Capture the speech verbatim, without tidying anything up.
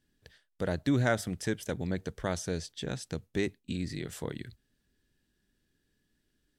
but I do have some tips that will make the process just a bit easier for you.